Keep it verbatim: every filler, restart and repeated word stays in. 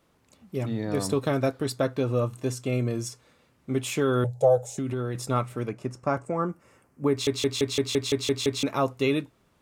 Yeah, yeah, there's still kind of that perspective of this game is mature, dark shooter. It's not for the kids platform, which it's an outdated